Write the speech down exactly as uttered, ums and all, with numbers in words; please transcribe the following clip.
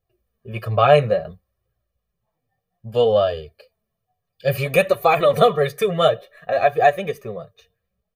if you combine them. But, like, if you get the final number, it's too much. I, I, I think it's too much.